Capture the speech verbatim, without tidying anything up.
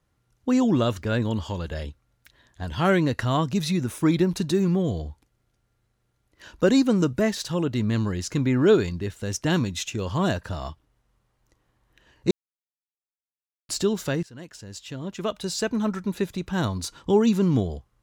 We all love going on holiday, and hiring a car gives you the freedom to do more. But even the best holiday memories can be ruined if there's damage to your hire car. You still face an excess charge of up to seven hundred and fifty pounds or even more.